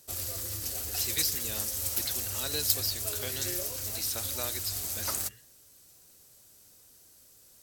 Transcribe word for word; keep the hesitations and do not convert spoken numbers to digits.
Sie wissen ja, wir tun alles, was wir können, um die Sachlage zu verbessern.